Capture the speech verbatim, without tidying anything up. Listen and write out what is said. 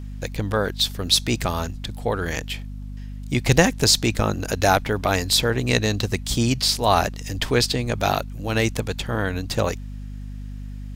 that converts from SpeakOn to quarter inch. You connect the SpeakOn adapter by inserting it into the keyed slot and twisting about one eighth of a turn until it